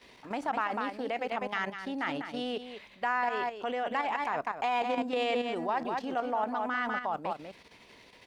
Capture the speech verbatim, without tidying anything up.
ไม่สบายนี่คือได้ไปทำงานที่ไหนที่ได้เขาเรียกว่าได้อากาศแบบแอร์เย็นๆหรือว่าอยู่ที่ร้อนๆมากๆมาก่อนไหม